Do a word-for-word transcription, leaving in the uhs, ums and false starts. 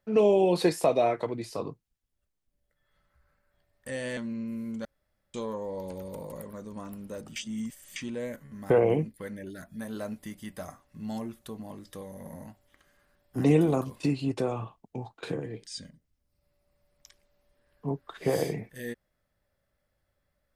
Quando sei stata capo di Stato? Ehm, adesso è una domanda difficile, ma Ok. comunque nella- nell'antichità, molto molto antico. Nell'antichità, ok, Sì. ok.